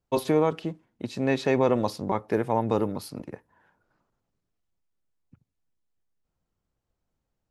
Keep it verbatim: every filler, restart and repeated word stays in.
basıyorlar ki içinde şey barınmasın, bakteri falan barınmasın diye.